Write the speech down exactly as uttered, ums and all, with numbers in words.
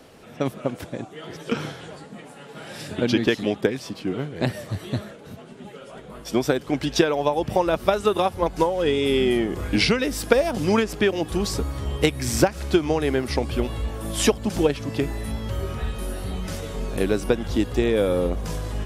Ça va pas être... Je vais checker avec mon tel si tu veux. Mais... Sinon ça va être compliqué. Alors on va reprendre la phase de draft maintenant et je l'espère, nous l'espérons tous, exactement les mêmes champions. Surtout pour H deux K. Et Lasban qui était euh,